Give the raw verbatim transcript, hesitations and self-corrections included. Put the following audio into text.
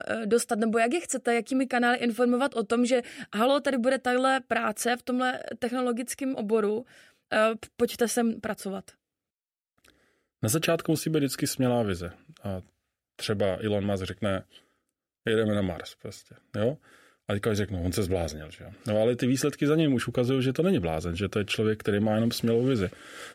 dostat, nebo jak je chcete, jakými kanály informovat o tom, že halo, tady bude tahle práce v tomhle technologickém oboru, pojďte sem pracovat. Na začátku musí být vždycky smělá vize. A třeba Elon Musk řekne, jedeme na Mars prostě, jo? A teďka řeknu, on se zbláznil, že jo? No ale ty výsledky za ním už ukazují, že to není blázen, že to je člověk, který má jenom smělou vizi.